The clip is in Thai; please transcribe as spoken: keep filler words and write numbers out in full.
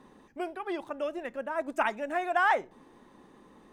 มึงก็ไปอยู่คอนโดที่ไหนก็ได้กูจ่ายเงินให้ก็ได้